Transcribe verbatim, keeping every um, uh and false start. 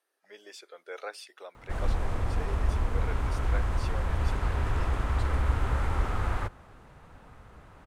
Millised on terrassiklambri kasutamise eelised võrreldes traditsioonilise grilliehitusega?